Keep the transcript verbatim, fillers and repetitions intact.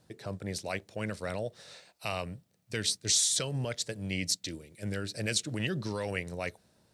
companies like Point of Rental, um, there's there's so much that needs doing, and there's and it's when you're growing like